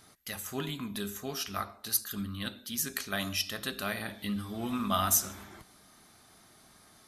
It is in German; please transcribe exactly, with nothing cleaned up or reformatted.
Der vorliegende Vorschlag diskriminiert diese kleinen Städte daher in hohem Maße.